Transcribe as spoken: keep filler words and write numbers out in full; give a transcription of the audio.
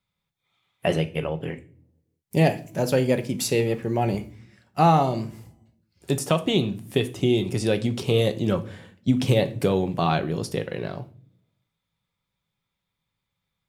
as I get older. Yeah, that's why you got to keep saving up your money. Um, it's tough being fifteen because like you can't, you know, you can't go and buy real estate right now.